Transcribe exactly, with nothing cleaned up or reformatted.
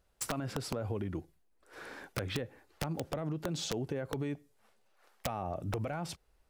stane se svého lidu. Takže tam opravdu ten soud je jakoby ta dobrá